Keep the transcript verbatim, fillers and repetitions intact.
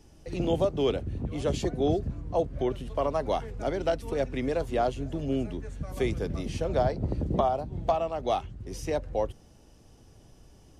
inovadora e já chegou ao Porto de Paranaguá. Na verdade, foi a primeira viagem do mundo feita de Xangai para Paranaguá. Esse é Porto